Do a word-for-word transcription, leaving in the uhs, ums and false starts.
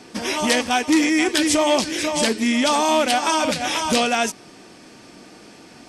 یه قدیم تو ز دیار عبدالعزیز